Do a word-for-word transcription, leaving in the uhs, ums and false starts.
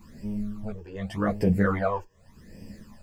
Wouldn't be interrupted very often.